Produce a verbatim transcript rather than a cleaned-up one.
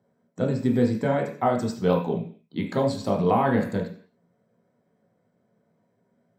dan is diversiteit uiterst welkom. Je kansen staan lager dat